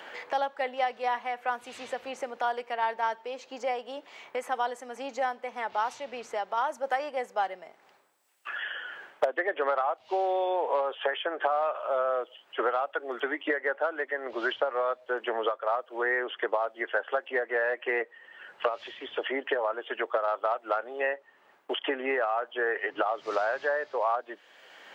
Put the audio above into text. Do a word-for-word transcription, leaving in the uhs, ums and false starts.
तलब कर लिया गया है। फ्रांसीसी सफीर से मुतालिक करारदाद पेश की जाएगी। इस हवाले से मजीद जानते हैं अब्बास शबीर से। अब्बास, बताइएगा इस बारे में। देखिए, जुमेरात को सेशन था, जुमेरात तक मुलतवी किया गया था, लेकिन गुज़िश्ता रात जो मुज़ाकरात हुए उसके बाद ये फैसला किया गया है कि फ्रांसीसी सफीर के हवाले से जो करारदाद लानी है उसके लिए आज इजलास बुलाया जाए। तो आज